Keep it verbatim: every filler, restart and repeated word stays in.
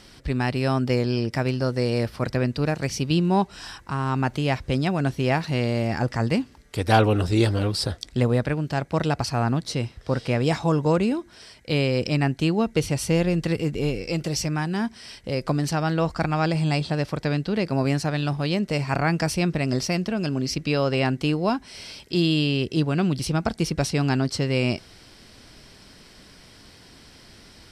Primario del Cabildo de Fuerteventura. Recibimos a Matías Peña. Buenos días, eh, alcalde. ¿Qué tal? Buenos días, Marusa. Le voy a preguntar por la pasada noche, porque había jolgorio eh, en Antigua, pese a ser entre, eh, entre semana, eh, comenzaban los carnavales en la isla de Fuerteventura y, como bien saben los oyentes, arranca siempre en el centro, en el municipio de Antigua, y, y bueno, muchísima participación anoche de...